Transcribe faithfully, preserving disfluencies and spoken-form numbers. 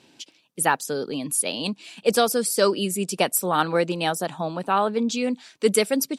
is absolutely insane. It's also so easy to get salon-worthy nails at home with Olive and June. The difference between